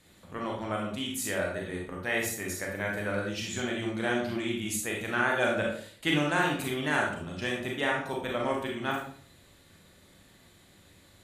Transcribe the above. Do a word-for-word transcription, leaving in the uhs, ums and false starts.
Aprono con la notizia delle proteste scatenate dalla decisione di un gran giurì di Staten Island che non ha incriminato un agente bianco per la morte di una